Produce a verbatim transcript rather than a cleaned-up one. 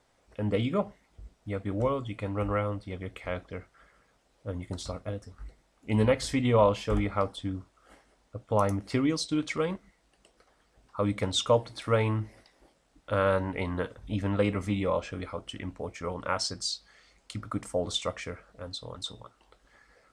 And there you go. You have your world, you can run around, you have your character, and you can start editing. In the next video I'll show you how to apply materials to the terrain, how you can sculpt the terrain, and in an even later video I'll show you how to import your own assets, keep a good folder structure, and so on and so on.